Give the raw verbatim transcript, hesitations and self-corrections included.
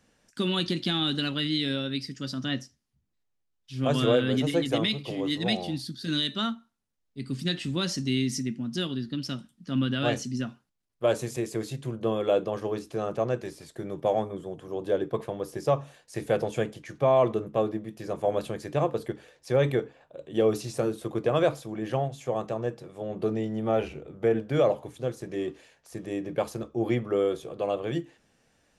comment est quelqu'un dans la vraie vie euh, avec ce que tu vois sur Internet. Genre, il euh, y a des, y a des mecs, tu, y a des mecs que tu ne soupçonnerais pas et qu'au final, tu vois, c'est des, des pointeurs ou des trucs comme ça. T'es en mode, ah ouais, ouais. c'est bizarre. Bah, c'est c'est- c'est aussi tout le, dan- la dangerosité d'Internet et c'est ce que nos parents nous ont toujours dit à l'époque. Enfin, moi, c'était ça. C'est fais attention avec qui tu parles, donne pas au début tes informations, et cetera. Parce que c'est vrai que euh, il y a aussi ça- ce côté inverse où les gens sur Internet vont donner une image belle d'eux alors qu'au final, c'est des, c'est des, des personnes horribles euh, sur- dans la vraie vie.